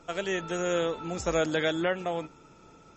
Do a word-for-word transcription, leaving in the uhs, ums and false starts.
هغه د موږ سره لګل لړنه